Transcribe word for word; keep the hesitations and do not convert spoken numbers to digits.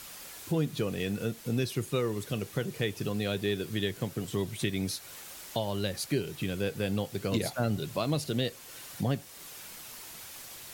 point, Johnny, and, and this referral was kind of predicated on the idea that video conference oral proceedings are less good. You know, they're, they're not the gold yeah. standard. But I must admit, my